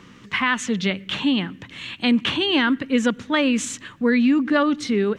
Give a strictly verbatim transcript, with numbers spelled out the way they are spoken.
passage at camp. And camp is a place where you go to